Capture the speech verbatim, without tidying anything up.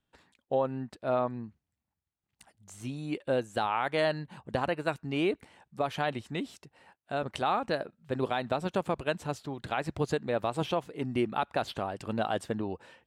Und ähm, sie äh, sagen, und da hat er gesagt, nee, wahrscheinlich nicht. Äh, klar, der, wenn du rein Wasserstoff verbrennst, hast du dreißig Prozent mehr Wasserstoff in dem Abgasstrahl drin, als wenn du